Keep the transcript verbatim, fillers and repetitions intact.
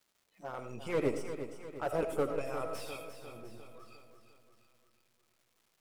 Um, here it is. I've had it for about